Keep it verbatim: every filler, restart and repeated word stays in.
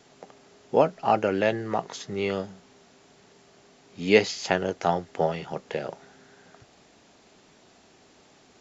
what are the landmarks near Yes Chinatown Point Hotel